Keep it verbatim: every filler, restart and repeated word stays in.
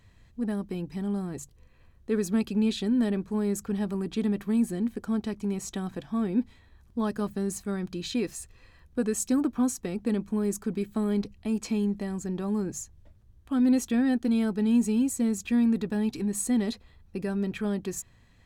without being penalised. There is recognition that employers could have a legitimate reason for contacting their staff at home, like offers for empty shifts, but there's still the prospect that employers could be fined eighteen thousand dollars. Prime Minister Anthony Albanese says during the debate in the Senate, the government tried to